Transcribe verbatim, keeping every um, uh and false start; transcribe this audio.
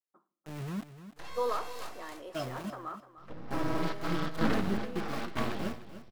Hı hı. Dolap yani eşya tamam. tamam.